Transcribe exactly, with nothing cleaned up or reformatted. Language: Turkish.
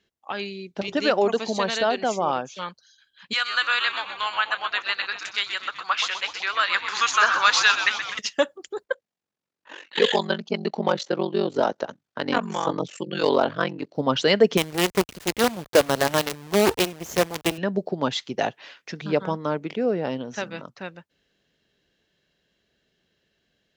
Ay, Tabii, tabii, bildiğin orada profesyonele kumaşlar da dönüşüyorum şu var. an. Yanına böyle mo normalde model evlerine götürürken yanına kumaşlarını ekliyorlar ya, bulursan kumaşlarını ekleyeceğim. Yok, onların kendi kumaşları oluyor zaten. Hani, Tamam. sana sunuyorlar hangi kumaşla ya da kendileri teklif ediyor muhtemelen. Hani, bu elbise modeline bu kumaş gider. Çünkü Hı hı. yapanlar biliyor ya en Tabii, azından. tabii.